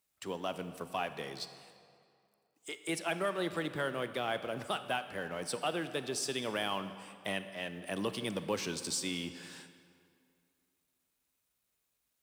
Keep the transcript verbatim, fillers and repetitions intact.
to eleven for five days. It's, I'm normally a pretty paranoid guy, but I'm not that paranoid. So other than just sitting around and, and, and looking in the bushes to see